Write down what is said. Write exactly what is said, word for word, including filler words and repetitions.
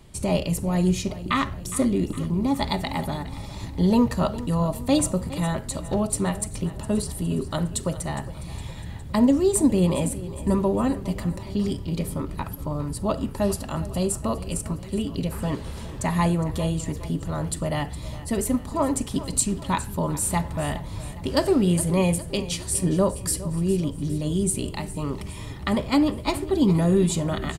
Today is why you should absolutely never, ever, ever link up your Facebook account to automatically post for you on Twitter. And the reason being is, number one, they're completely different platforms. What you post on Facebook is completely different to how you engage with people on Twitter. So it's important to keep the two platforms separate. The other reason is it just looks really lazy, I think. And, and it, everybody knows you're not